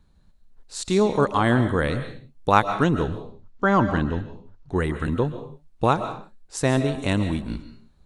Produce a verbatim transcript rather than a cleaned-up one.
Steel or iron gray, black brindle, brown brindle, gray brindle, black, sandy, and wheaten.